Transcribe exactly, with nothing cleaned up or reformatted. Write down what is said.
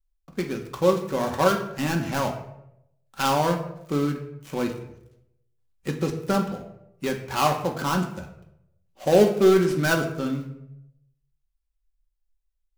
topic is close to our heart and health. Our food choices. It's a simple yet powerful concept. Whole food is medicine